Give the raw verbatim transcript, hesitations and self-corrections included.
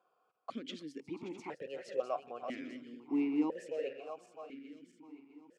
consciousness that people are tapping into a lot more now. We obviously think